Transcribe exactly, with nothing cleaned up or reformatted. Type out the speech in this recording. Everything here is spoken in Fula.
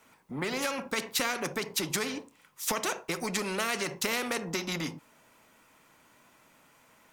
million peccaɗo pecce joyi fota e ujunnaje temedde ɗiɗi